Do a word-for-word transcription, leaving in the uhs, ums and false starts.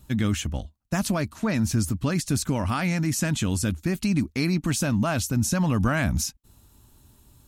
negotiable. That's why Quince is the place to score high-end essentials at fifty to eighty percent less than similar brands.